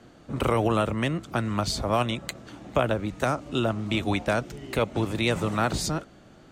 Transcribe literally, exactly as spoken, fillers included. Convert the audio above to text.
regularment en macedònic per evitar l'ambigüitat que podria donar-se